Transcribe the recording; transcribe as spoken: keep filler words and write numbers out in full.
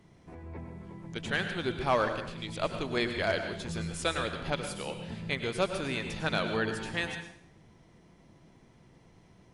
The transmitted power continues up the waveguide, which is in the center of the pedestal, and goes up to the antenna where it is transmitted.